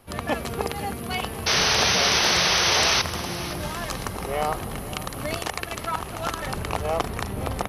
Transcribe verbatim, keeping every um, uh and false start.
Yeah. Green coming across the water. Yep.